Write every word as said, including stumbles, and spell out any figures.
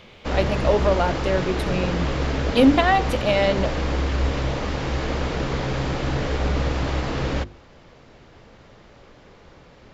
I think, overlap there between impact and